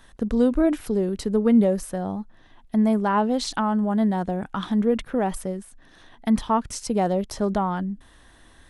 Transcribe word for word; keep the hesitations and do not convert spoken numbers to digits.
The bluebird flew to the window-sill, and they lavished on one another a hundred caresses, and talked together till dawn.